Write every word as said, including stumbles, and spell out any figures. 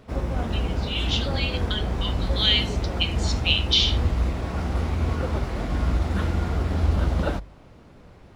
It is usually unvocalized in speech.